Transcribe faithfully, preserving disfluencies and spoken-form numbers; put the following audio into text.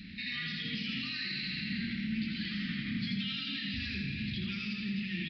Our social life. twenty ten. twenty ten.